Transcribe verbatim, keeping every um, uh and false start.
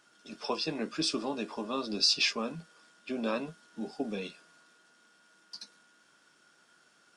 Ils proviennent le plus souvent des provinces de Sichuan, Yunnan ou Hubei.